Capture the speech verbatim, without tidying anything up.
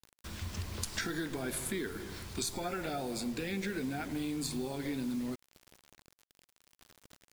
triggered by fear. The spotted owl is endangered, and that means logging in the north